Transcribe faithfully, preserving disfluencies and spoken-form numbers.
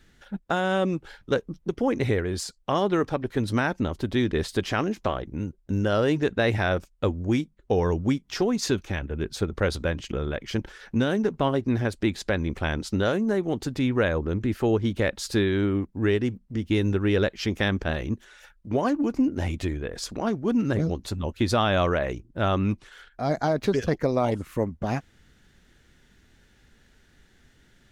Um, the point here is, are the Republicans mad enough to do this, to challenge Biden, knowing that they have a weak or a weak choice of candidates for the presidential election, knowing that Biden has big spending plans, knowing they want to derail them before he gets to really begin the re-election campaign? Why wouldn't they do this? Why wouldn't they well, want to knock his I R A? Um, I, I just take a line from Bat.